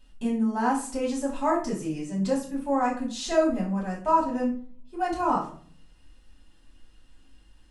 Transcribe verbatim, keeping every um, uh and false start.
in the last stages of heart disease, and just before I could show him what I thought of him, he went off.